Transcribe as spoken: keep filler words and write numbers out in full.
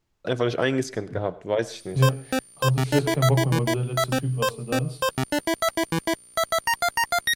Einfach nicht eingescannt gehabt, weiß ich nicht. Ja, hatte ich jetzt keinen Bock mehr, weil der letzte Typ, was da ist.